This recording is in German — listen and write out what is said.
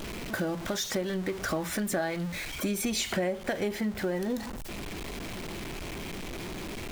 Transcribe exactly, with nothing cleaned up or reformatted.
Körperstellen betroffen sein, die sich später eventuell